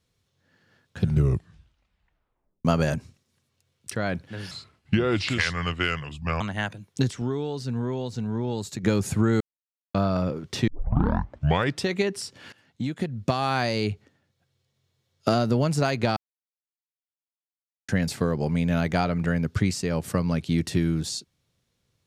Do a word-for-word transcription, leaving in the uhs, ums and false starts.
Couldn't do it. My bad. Tried. Yeah, it's just canon event. It was bound to happen. It's rules and rules and rules to go through. Uh, to my tickets, you could buy. Uh, the ones that I got transferable, meaning I got them during the pre-sale from like U two's